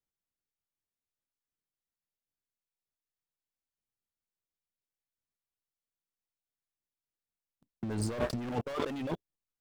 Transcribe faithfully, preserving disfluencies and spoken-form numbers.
بالظبط، دي نقطة. تاني نقطة